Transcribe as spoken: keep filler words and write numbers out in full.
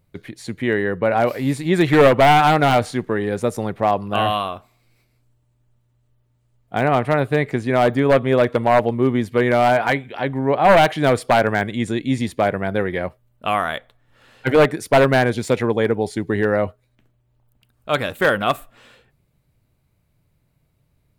superior, but I he's he's a hero, but I, I don't know how super he is. That's the only problem there. Uh, I know. I'm trying to think because you know I do love me like the Marvel movies, but you know I I, I grew. Oh, actually, no, Spider-Man. Easy, easy Spider-Man. There we go. All right. I feel like Spider-Man is just such a relatable superhero. Okay, fair enough.